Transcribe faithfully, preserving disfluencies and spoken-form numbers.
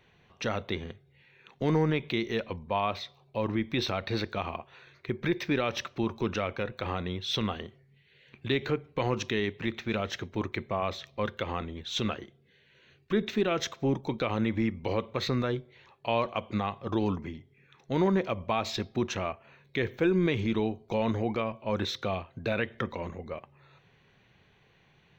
چاہتے ہیں۔ انہوں نے کے اے عباس اور وی پی ساٹھے سے کہا کہ پرتھوی راج کپور کو جا کر کہانی سنائیں۔ لیکھک پہنچ گئے پرتھوی راج کپور کے پاس اور کہانی سنائی۔ پرتھوی راج کپور کو کہانی بھی بہت پسند آئی اور اپنا رول بھی۔ انہوں نے عباس سے پوچھا کہ فلم میں ہیرو کون ہوگا اور اس کا ڈائریکٹر کون ہوگا۔